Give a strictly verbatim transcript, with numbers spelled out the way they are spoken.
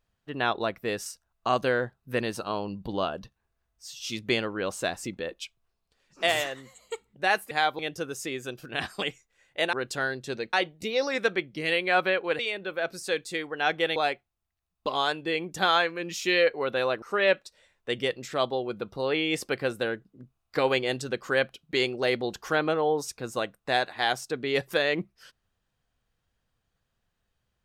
out like this other than his own blood. She's being a real sassy bitch. And that's happening into the season finale. And I return to the, ideally the beginning of it, with the end of episode two, we're now getting like bonding time and shit, where they like crypt, they get in trouble with the police because they're going into the crypt being labeled criminals, because like that has to be a thing.